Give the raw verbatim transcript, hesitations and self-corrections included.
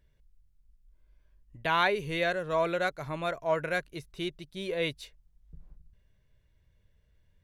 डाइउ hair रोलरक हमर ऑर्डरक स्थिति की अछि?